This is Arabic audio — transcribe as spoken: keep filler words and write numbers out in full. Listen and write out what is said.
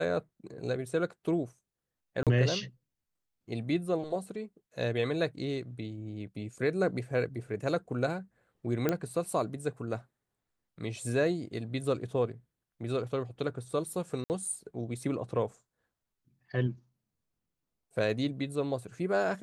لا، بيرسل لك الطروف. حلو الكلام. ماشي. البيتزا المصري آه، بيعمل لك ايه، بي... بيفرد لك بيفر- بيفردها لك كلها، ويرمي لك الصلصه على البيتزا كلها. مش زي البيتزا الايطالي. البيتزا الايطالي بيحط لك الصلصه في النص وبيسيب الاطراف. حلو. فدي البيتزا المصري. في بقى